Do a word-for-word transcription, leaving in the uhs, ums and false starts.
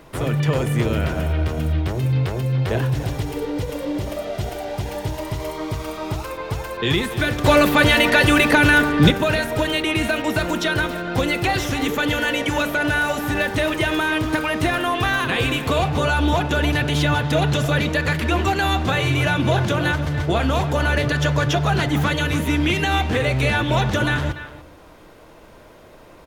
So tozi wewe. Yeah. Respect kwa lofanya nikajulikana. Nipo res kwenye dili zangu za kuchana. Kwenye kesho jifanya unanijua sana. Usilete ujamaa nitakuletea noma. Na ili kopo la moto linatisha watoto. Swali taka kigongo na wapa ili la mboto. Na wanoko na leta choko choko. Na jifanya unizimina wapelekea moto na